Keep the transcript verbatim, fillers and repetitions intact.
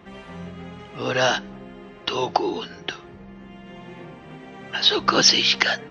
Ora, Tokundo. Ma so cose scan